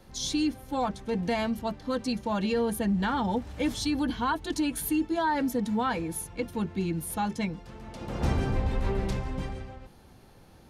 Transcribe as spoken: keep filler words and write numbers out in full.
She fought with them for thirty-four years, and now, if she would have to take C P I M's advice, it would be insulting.